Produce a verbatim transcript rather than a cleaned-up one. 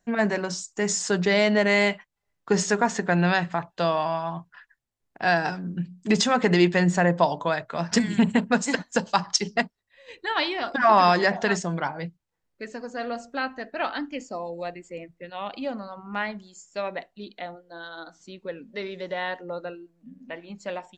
film dello stesso genere, questo qua secondo me è fatto, ehm, diciamo che devi pensare poco, ecco, cioè, Mm. è abbastanza facile, No, io però gli attori sono bravi. questa cosa dello splatter, però anche Saw, ad esempio, no? Io non ho mai visto, vabbè, lì è un uh, sequel, devi vederlo dal- dall'inizio alla